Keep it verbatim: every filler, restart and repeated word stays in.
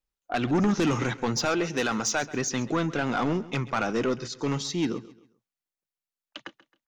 Algunos de los responsables de la masacre se encuentran aún en paradero desconocido.